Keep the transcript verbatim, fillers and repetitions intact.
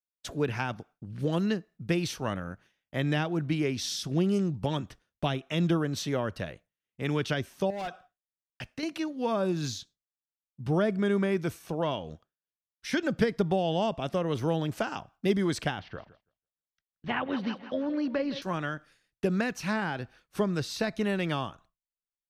would have one base runner, and that would be a swinging bunt by Ender Inciarte, in which I thought, I think it was Bregman who made the throw. Shouldn't have picked the ball up. I thought it was rolling foul. Maybe it was Castro. That was the only base runner the Mets had from the second inning on.